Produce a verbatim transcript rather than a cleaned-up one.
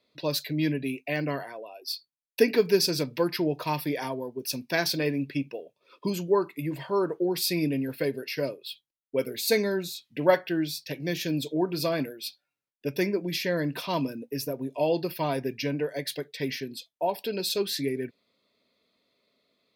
Plus community and our allies. Think of this as a virtual coffee hour with some fascinating people whose work you've heard or seen in your favorite shows. Whether singers, directors, technicians, or designers, the thing that we share in common is that we all defy the gender expectations often associated